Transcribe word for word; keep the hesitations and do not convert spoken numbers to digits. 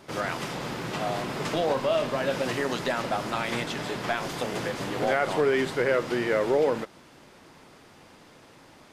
ground. Uh, the floor above, right up in here, was down about nine inches. It bounced a little bit when you walked on. And that's where they used to have the uh, roller mill.